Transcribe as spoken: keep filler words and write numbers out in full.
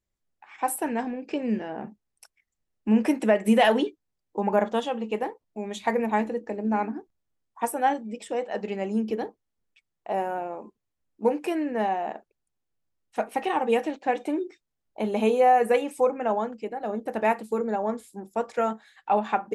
حاسه انها ممكن ممكن تبقى جديده قوي، وما جربتهاش قبل كده، ومش حاجه من الحاجات اللي اتكلمنا عنها. حاسه انها تديك شويه ادرينالين كده. آه، ممكن آه، ف- فاكر عربيات الكارتينج اللي هي زي فورمولا واحد كده؟ لو انت تابعت فورمولا واحد في فتره او حبيت